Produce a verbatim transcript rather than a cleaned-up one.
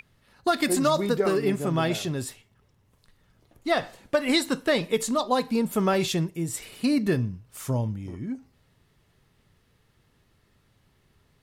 Like, it's not that the information is... Yeah, but here's the thing. It's not like the information is hidden from you.